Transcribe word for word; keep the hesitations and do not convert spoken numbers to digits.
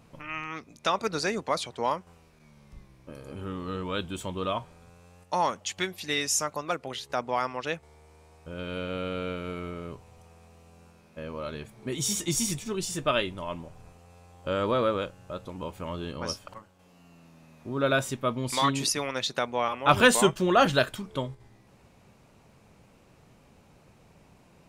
Mmh, tu un peu d'oseille ou pas sur toi? Euh, ouais, deux cents dollars. Oh, tu peux me filer cinquante balles pour que j'étais à boire et à manger? Euh... Et voilà, les... Mais ici, ici c'est toujours ici, c'est pareil, normalement. Euh, ouais, ouais, ouais. Attends, bah, on va faire un... On ouais, va faire... Ouh là là, c'est pas bon signe. Bon, tu sais où on achète à boire et à manger. Après, ce pont-là, je lag tout le temps.